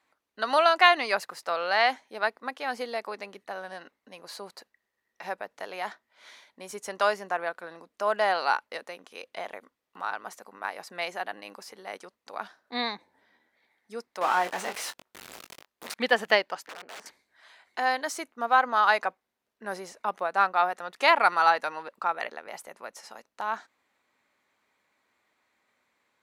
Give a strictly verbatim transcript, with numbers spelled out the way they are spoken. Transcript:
No mulla on käynyt joskus tolleen, ja vaikka mäkin on silleen kuitenkin tällainen niinku suht höpöttelijä, niin sit sen toisen tarvii olla kyllä niinku todella jotenkin eri maailmasta, kun mä, jos me ei saada niinku silleen juttua, mm. juttua aikaiseksi. Mitä sä teit tosta? Öö, no sit mä varmaan aika, no siis apua, tää on kauheeta, mutta kerran mä laitoin mun kaverille viestiä, että voit sä soittaa.